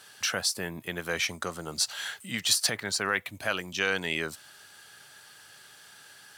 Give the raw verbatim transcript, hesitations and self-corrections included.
interest in innovation governance. You've just taken us a very compelling journey of